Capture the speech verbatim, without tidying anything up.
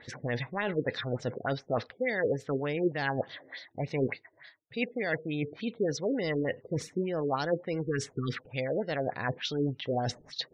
kind of had with the concept of self-care is the way that I think patriarchy teaches women to see a lot of things as self-care that are actually just